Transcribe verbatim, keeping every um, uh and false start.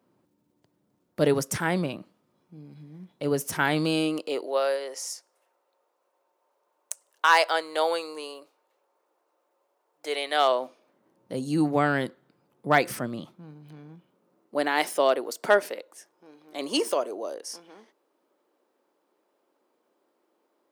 But it was timing. Mm-hmm. It was timing. It was, I unknowingly didn't know that you weren't right for me mm-hmm. when I thought it was perfect. Mm-hmm. And he thought it was. Mm-hmm.